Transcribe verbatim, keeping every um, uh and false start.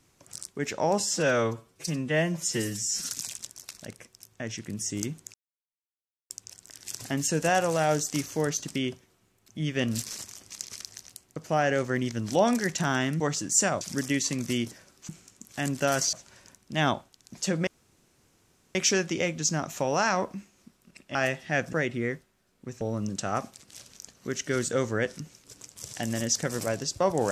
which also condenses, like as you can see. And so that allows the force to be even applied over an even longer time, force itself, reducing the, and thus, now, to make, make sure that the egg does not fall out, I have right here, with a hole in the top, which goes over it, and then is covered by this bubble wrap.